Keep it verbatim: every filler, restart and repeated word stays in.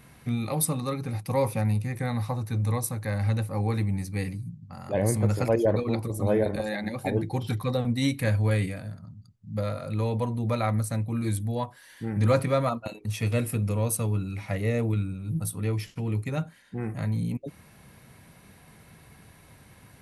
اوصل لدرجه الاحتراف، يعني كده كده انا حاطط الدراسه كهدف اولي بالنسبه لي. ما يعني بس وانت ما دخلتش في صغير جو كنت الاحتراف. صغير انا آه، مثلا يعني ما واخد كره حاولتش؟ القدم دي كهوايه، ب- اللي هو برضو بلعب مثلا كل اسبوع. امم. دلوقتي بقى مع مع الانشغال في الدراسه والحياه والمسؤوليه والشغل وكده، امم. يعني